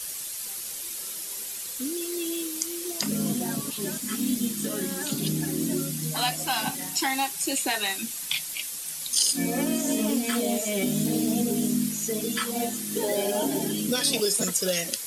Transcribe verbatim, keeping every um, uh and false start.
Alexa, turn up to seven. Now she listening to that.